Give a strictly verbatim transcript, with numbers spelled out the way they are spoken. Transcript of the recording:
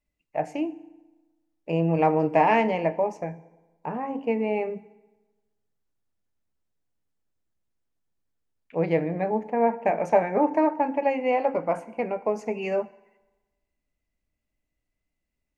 así, en la montaña y la cosa. Ay, qué bien. Oye, a mí me gusta bastante, o sea, a mí me gusta bastante la idea, lo que pasa es que no he conseguido.